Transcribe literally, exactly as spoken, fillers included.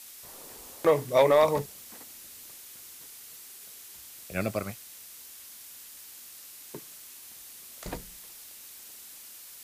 No, va uno abajo. Viene uno por mí.